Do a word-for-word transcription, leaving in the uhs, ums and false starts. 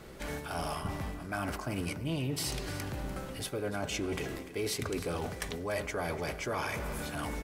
uh, amount of cleaning it needs is whether or not you would basically go wet, dry, wet, dry. So